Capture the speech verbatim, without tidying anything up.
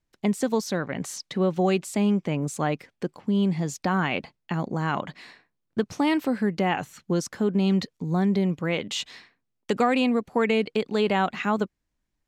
and civil servants to avoid saying things like, "The Queen has died," out loud. The plan for her death was codenamed London Bridge. The Guardian reported it laid out how the